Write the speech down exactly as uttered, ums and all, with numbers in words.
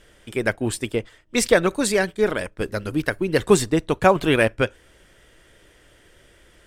ed acustiche, mischiando così anche il rap, dando vita quindi al cosiddetto country rap.